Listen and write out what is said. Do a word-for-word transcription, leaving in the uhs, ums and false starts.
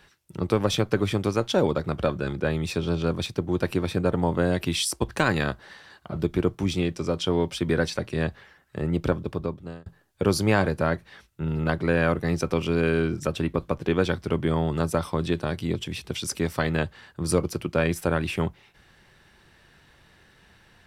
No to właśnie od tego się to zaczęło tak naprawdę. Wydaje mi się, że, że właśnie to były takie właśnie darmowe jakieś spotkania, a dopiero później to zaczęło przybierać takie nieprawdopodobne rozmiary, tak? Nagle organizatorzy zaczęli podpatrywać, jak to robią na zachodzie, tak? I oczywiście te wszystkie fajne wzorce tutaj starali się